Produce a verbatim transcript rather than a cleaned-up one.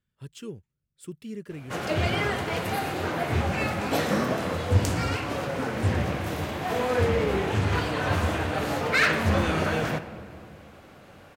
அச்சோ! சுத்தி இருக்குற இடத்துல